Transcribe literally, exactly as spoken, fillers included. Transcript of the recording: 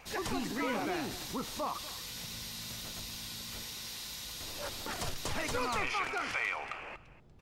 We're fucked. Take him out. Mission failed.